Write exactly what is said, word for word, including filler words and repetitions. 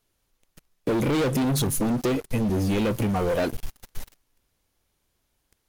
El río tiene su fuente en deshielo primaveral.